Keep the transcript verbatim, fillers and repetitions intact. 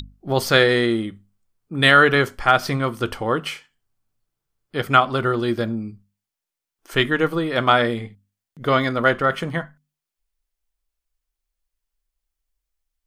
we'll say, narrative passing of the torch. If not literally, then figuratively. Am I going in the right direction here?